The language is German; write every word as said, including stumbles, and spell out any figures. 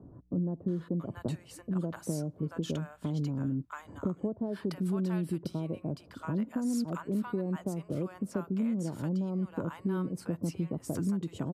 Und natürlich sind, Und natürlich auch, das sind auch das umsatzsteuerpflichtige Einnahmen. Der Vorteil für diejenigen, die gerade erst anfangen, als Influencer Geld zu verdienen oder Einnahmen zu erzielen, ist, dass natürlich auch bei ihnen die